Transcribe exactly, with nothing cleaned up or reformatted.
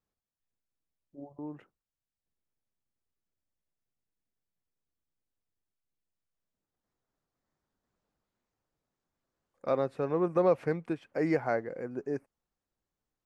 قول قول. انا تشيرنوبل ده ما فهمتش اي حاجه.